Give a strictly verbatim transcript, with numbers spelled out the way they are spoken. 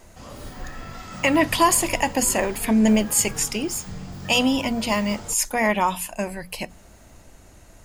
In a classic episode from the mid-sixties, Amy and Janet squared off over Kip.